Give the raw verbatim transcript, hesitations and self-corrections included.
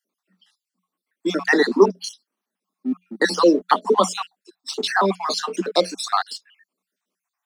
Even in groups. And so, of course, it's challenging myself to the exercise.